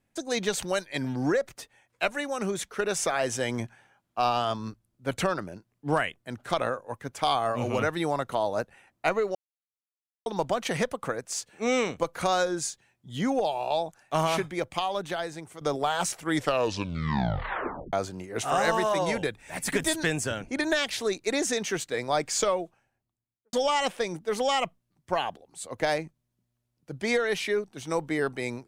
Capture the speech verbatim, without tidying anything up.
basically just went and ripped everyone who's criticizing um, the tournament, right? And Qatar or Qatar mm-hmm. or whatever you want to call it. Everyone called them a bunch of hypocrites mm. because you all uh-huh. should be apologizing for the last three thousand years for oh, everything you did. That's a good spin zone. He didn't actually. It is interesting. Like so, there's a lot of things. There's a lot of problems. Okay, the beer issue. There's no beer being